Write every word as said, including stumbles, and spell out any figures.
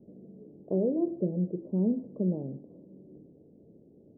All of them declined to comment.